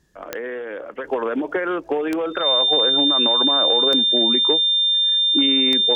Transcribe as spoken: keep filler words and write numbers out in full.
Eh, recordemos que el Código del Trabajo es una norma de orden público y por